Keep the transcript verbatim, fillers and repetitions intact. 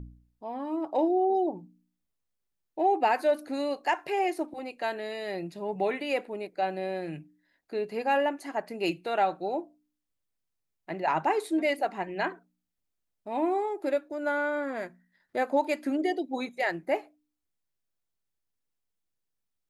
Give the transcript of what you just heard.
아, 오, 오, 맞아. 그 카페에서 보니까는, 저 멀리에 보니까는 그 대관람차 같은 게 있더라고. 아니, 아바이 순대에서 봤나? 어, 그랬구나. 야, 거기에 등대도 보이지 않대?